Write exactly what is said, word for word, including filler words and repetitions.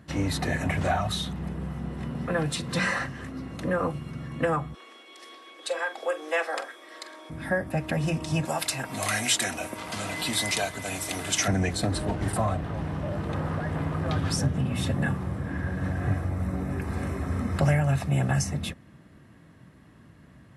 Keys to enter the house? No, no, no. Jack would never hurt Victor. He, he loved him. No, I understand that. I'm not accusing Jack of anything. We're just trying to make sense of what we find. There's something you should know. Blair left me a message.